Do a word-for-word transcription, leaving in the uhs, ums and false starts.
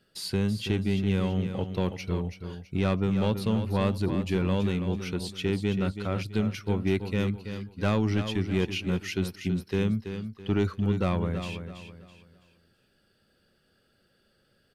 Syn Ciebie nią otoczył, i aby mocą władzy udzielonej Mu przez Ciebie na każdym człowiekiem dał życie wieczne wszystkim tym, których Mu dałeś.